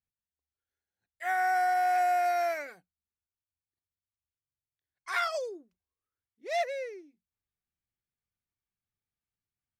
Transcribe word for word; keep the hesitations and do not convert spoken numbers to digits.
Uh, ow! Yee!